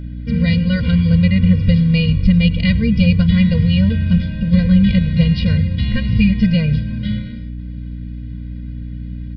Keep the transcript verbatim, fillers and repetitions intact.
Wrangler Unlimited has been made to make every day behind the wheel a thrilling adventure. Come see it today.